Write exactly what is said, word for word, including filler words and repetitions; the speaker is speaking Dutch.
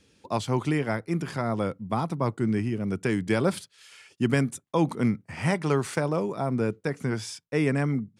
Als hoogleraar integrale waterbouwkunde hier aan de T U Delft. Je bent ook een Hagler Fellow aan de Texas A en M